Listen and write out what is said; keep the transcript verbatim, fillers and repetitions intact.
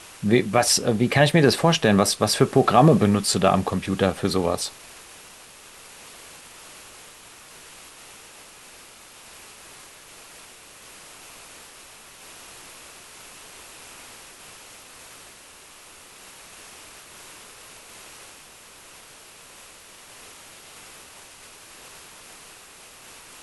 Wie, was, wie kann ich mir das vorstellen? Was, was für Programme benutzt du da am Computer für sowas?